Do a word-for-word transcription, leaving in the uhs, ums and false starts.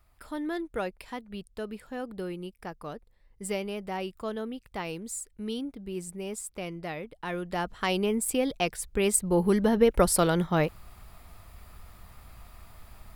কেইখনমান প্ৰখ্যাত বিত্তবিষয়ক দৈনিক কাকত যেনে the economic times, mint business standard আৰু দ্য ফাইনেন্সিয়েল এক্সপ্ৰেছ বহুলভাৱে প্ৰচলন হয়।